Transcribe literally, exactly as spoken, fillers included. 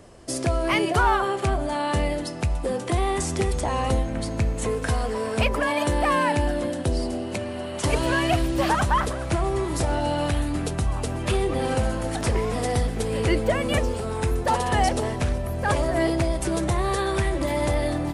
And go! It's baliktad! It's baliktad! Turn your... Stop it! Stop it!